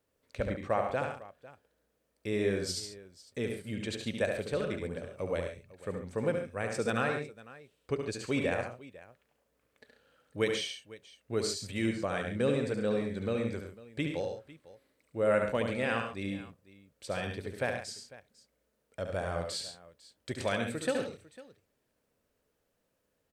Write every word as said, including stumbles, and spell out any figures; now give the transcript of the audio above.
can be propped up is if you just keep that fertility window away from, from women, right? So then I put this tweet out, which was viewed by millions and millions and millions of people, where I'm pointing out the scientific facts about declining fertility.